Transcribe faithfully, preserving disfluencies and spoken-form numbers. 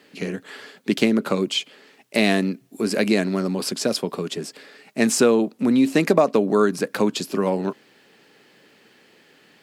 became a coach, and was, again, one of the most successful coaches. And so when you think about the words that coaches throw